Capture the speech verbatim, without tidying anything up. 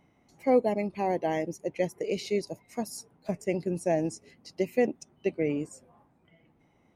Programming paradigms address the issues of cross-cutting concerns to different degrees.